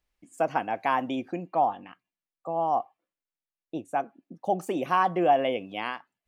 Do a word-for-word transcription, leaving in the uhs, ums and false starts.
สถานการณ์ดีขึ้นก่อนน่ะก็อีกสักคง สี่ห้า เดือนอะไรอย่างเงี้ย